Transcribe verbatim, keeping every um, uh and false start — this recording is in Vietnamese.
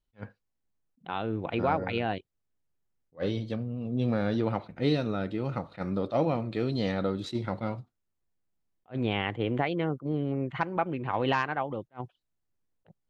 Hả? Ừ, quậy quá quậy À, ơi. vậy trong nhưng mà vô học ấy là kiểu học hành đồ tốt không, kiểu nhà đồ siêng học không? Ở nhà thì em thấy nó cũng thánh bấm điện thoại la nó đâu được đâu.